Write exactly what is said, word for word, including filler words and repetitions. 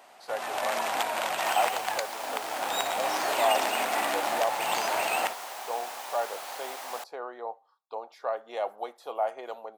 I think that's because most of us get the opportunity. Don't try to save material. Don't try, yeah, wait till I hit them when